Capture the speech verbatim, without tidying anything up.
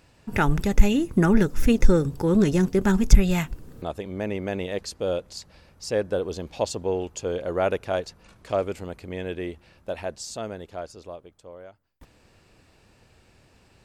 trọng cho thấy nỗ lực phi thường của người dân tiểu bang Victoria. I think many many experts said that it was impossible to eradicate COVID from a community that had so many cases like Victoria.